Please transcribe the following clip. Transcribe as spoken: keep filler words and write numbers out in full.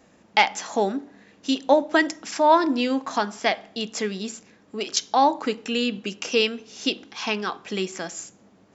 At home he opened four new concept eateries which all quickly became hip hangout places